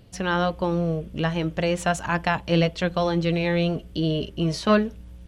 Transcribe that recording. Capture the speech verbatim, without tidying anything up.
Relacionado con las empresas A C A Electrical Engineering y Insol.